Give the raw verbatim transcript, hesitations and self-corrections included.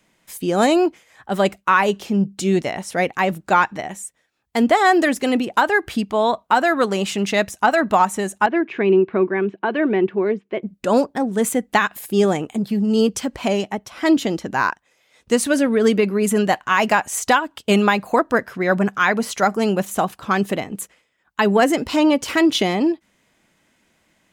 feeling of like, I can do this, right? I've got this. And then there's going to be other people, other relationships, other bosses, other training programs, other mentors that don't elicit that feeling. And you need to pay attention to that. This was a really big reason that I got stuck in my corporate career when I was struggling with self-confidence. I wasn't paying attention